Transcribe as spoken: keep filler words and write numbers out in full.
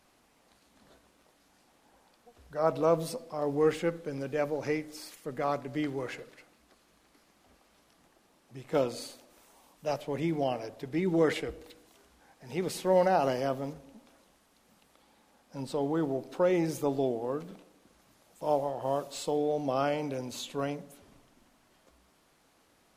God loves our worship, and the devil hates for God to be worshipped. Because that's what he wanted, to be worshipped. And he was thrown out of heaven. And so we will praise the Lord with all our heart, soul, mind, and strength.